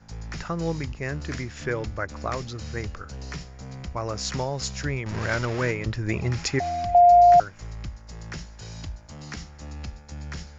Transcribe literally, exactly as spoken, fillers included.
the tunnel began to be filled by clouds of vapor, while a small stream ran away into the interior of the Earth.